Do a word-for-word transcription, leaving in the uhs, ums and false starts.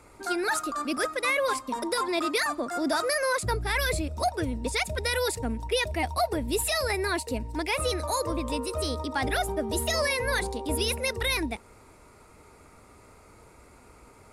Киношки бегут по дорожке. Удобно ребенку, удобно ножкам. Хорошей обуви бежать по дорожкам. Крепкая обувь, веселые ножки. Магазин обуви для детей и подростков «Веселые ножки». Известные бренды.